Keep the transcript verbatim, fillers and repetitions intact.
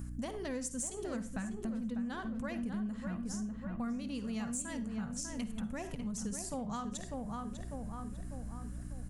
Then there is the singular fact that he did not break it in the house, or immediately outside the house, if to break it was his sole object.